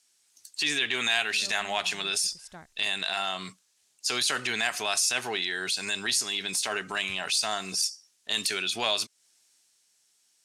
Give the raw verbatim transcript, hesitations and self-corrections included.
she's either doing that or she's down watching with us. And um, so we started doing that for the last several years, and then recently even started bringing our sons into it as well.